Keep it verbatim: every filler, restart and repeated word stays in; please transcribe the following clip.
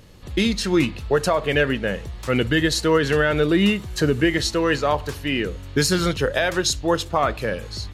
Each week, we're talking everything from the biggest stories around the league to the biggest stories off the field. This isn't your average sports podcast.